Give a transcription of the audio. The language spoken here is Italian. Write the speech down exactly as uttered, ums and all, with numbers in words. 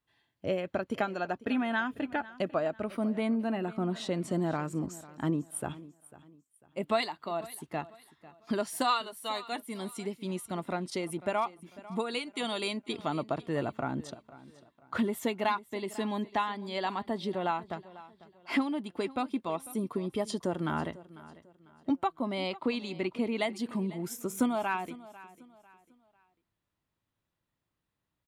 eh, praticandola dapprima in Africa e poi approfondendone la conoscenza in Erasmus, a Nizza. E poi la Corsica. Lo so, lo so, i corsi non si definiscono francesi, però volenti o nolenti fanno parte della Francia. Con le sue grappe, le sue montagne e l'amata girolata. È uno di quei pochi posti in cui mi piace tornare. Un po' come quei libri che rileggi con gusto, sono rari.